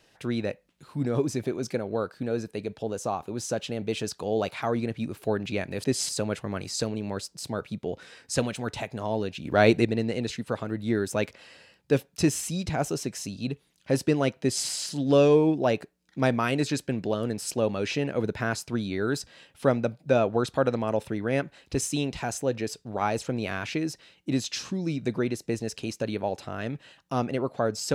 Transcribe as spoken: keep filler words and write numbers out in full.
that who knows if it was going to work? Who knows if they could pull this off? It was such an ambitious goal. Like, how are you going to compete with Ford and G M? If this is so much more money, so many more smart people, so much more technology, right? They've been in the industry for one hundred years. Like, the to see Tesla succeed has been like this slow, like, my mind has just been blown in slow motion over the past three years from the, the worst part of the Model three ramp to seeing Tesla just rise from the ashes. It is truly the greatest business case study of all time. Um, and it required so